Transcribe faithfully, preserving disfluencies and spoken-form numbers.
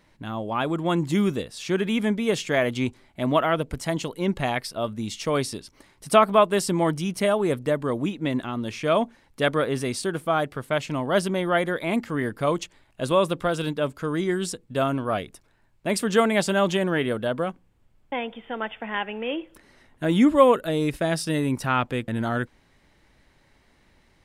Now, why would one do this? Should it even be a strategy? And what are the potential impacts of these choices? To talk about this in more detail, we have Deborah Wheatman on the show. Deborah is a certified professional resume writer and career coach, as well as the president of Careers Done Right. Thanks for joining us on L J N Radio, Deborah. Thank you so much for having me. Now, you wrote a fascinating topic in an article.